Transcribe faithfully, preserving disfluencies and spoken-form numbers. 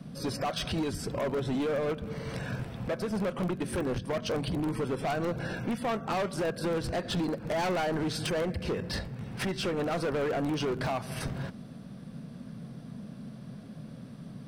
The Scotch key is almost a year old. But this is not completely finished. Watch on Key New for the final. We found out that there is actually an airline restraint kit featuring another very unusual cuff.